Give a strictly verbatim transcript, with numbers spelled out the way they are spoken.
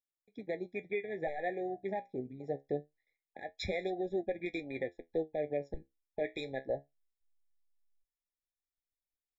कि गली क्रिकेट में ज्यादा लोगों के साथ खेल भी नहीं सकते, आप छह लोगों से ऊपर की टीम नहीं रख सकते पर पर्सन, पर टीम मतलब।